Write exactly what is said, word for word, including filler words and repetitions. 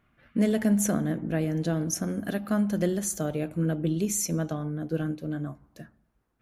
Nella canzone Brian Johnson racconta della storia con una bellissima donna durante una notte.